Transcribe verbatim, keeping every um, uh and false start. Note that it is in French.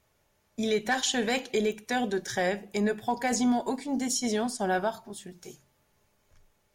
Il est archevêque électeur de Trèves et ne prend quasiment aucune décision sans l'avoir consulté.